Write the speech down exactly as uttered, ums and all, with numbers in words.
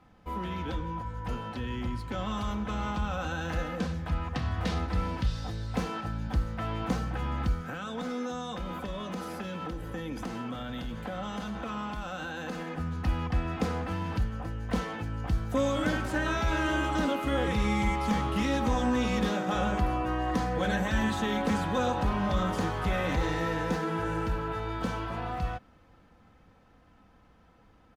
Freedom of days gone by. How we long for the simple things that money can't buy. For a town unafraid to give or need a hug, when a handshake is welcome once again.